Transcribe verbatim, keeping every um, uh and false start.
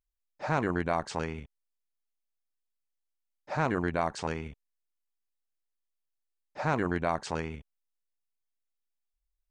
Heterodoxly. Heterodoxly. Heterodoxly.